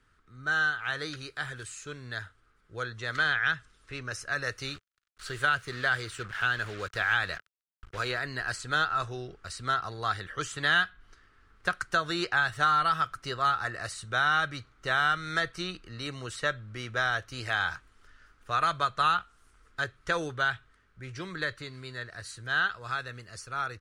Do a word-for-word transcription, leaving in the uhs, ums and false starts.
ما عليه أهل السنة والجماعة في مسألة صفات الله سبحانه وتعالى، وهي أن أسماءه أسماء الله الحسنى تقتضي آثارها اقتضاء الأسباب التامة لمسبباتها، فربط التوبة بجملة من الأسماء، وهذا من أسرار